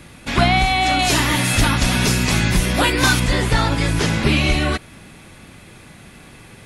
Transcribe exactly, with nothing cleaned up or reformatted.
When monsters all disappear.